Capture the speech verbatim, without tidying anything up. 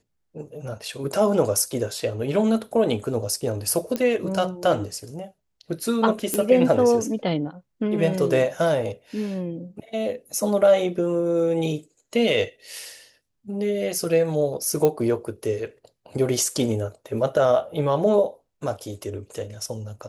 なんでしょう、歌うのが好きだし、あの、いろんなところに行くのが好きなので、そこでう歌ったんん。ですよね。普通のあ、喫茶イベ店なんですよ。ントみたいな。うイベントん。で、はい。うん。で、そのライブに行って、で、それもすごく良くて、より好きになって、また今も、まあ聴いてるみたいな、そんな